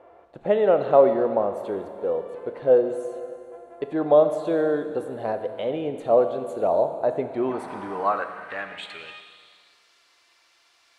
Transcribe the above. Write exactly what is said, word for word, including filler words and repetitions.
Depending on how your monster is built, because if your monster doesn't have any intelligence at all, I think Duelist can do a lot of damage to it.